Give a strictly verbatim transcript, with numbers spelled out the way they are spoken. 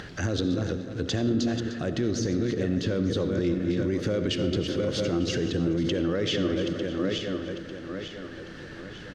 has a, a tenant. I do think in terms of the, the refurbishment of, of Strand Street and the regeneration of it,